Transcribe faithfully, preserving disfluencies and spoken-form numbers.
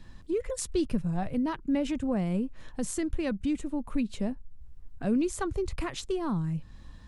You can speak of her in that measured way as simply a beautiful creature, only something to catch the eye.